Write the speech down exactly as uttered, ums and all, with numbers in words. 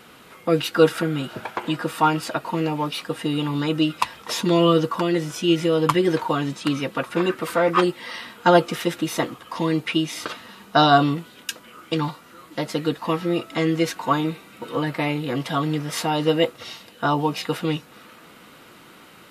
works good for me. You could find a coin that works good for you. You know, maybe the smaller the coin is, it's easier, or the bigger the coin is, it's easier. But for me, preferably, I like the fifty cent coin piece. Um, you know, that's a good coin for me. And this coin, like I am telling you, the size of it uh, works good for me.